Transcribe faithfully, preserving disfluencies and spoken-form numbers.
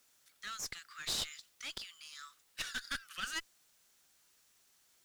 That was a good question. Thank you, Neil. Was it?